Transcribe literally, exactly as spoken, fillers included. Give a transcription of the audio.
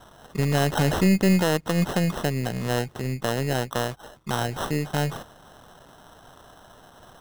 原來頭先經過東涌順民路見到有個賣書攤